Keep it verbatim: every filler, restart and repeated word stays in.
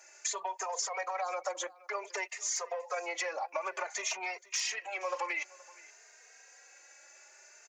sobota od samego rana, także piątek, sobota, niedziela. Mamy praktycznie trzy dni, można powiedzieć.